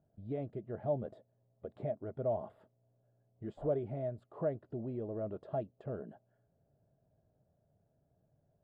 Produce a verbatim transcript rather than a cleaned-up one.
yank at your helmet, but can't rip it off. Your sweaty hands crank the wheel around a tight turn.